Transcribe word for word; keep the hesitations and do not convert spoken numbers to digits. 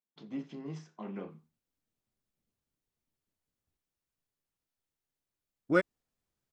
qui définissent un homme. Ouais.